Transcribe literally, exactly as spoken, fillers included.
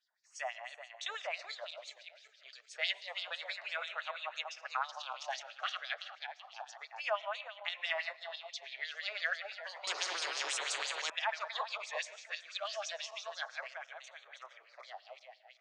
Said, Tuesday, Tuesday, you could spend every money we know for helping you get to the milestone outside of the contract. That's a big deal. And then two years later, when the actual book exists, you could almost have anything else.